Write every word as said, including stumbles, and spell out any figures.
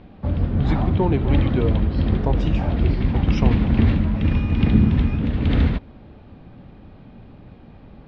Nous écoutons les bruits du dehors, attentifs à tout changement.